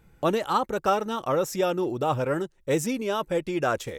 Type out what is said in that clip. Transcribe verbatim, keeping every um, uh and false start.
અને આ પ્રકારના અળસિયાનું ઉદાહરણ એઝિનીયા ફેટીડા છે.